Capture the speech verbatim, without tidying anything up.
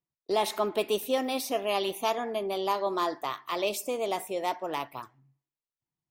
Las competiciones se realizaron en el lago Malta, al este de la ciudad polaca.